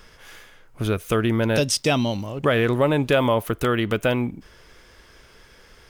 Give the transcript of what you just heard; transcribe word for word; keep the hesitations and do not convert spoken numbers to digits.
was it thirty minute? That's demo mode. Right. It'll run in demo for thirty, but then